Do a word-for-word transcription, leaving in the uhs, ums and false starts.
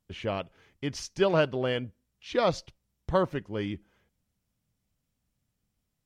the shot. It still had to land just perfectly